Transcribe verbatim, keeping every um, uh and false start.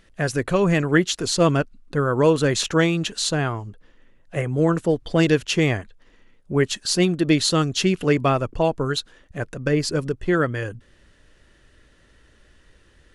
As the Kohen reached the summit, there arose a strange sound, a mournful, plaintive chant, which seemed to be sung chiefly by the paupers at the base of the pyramid.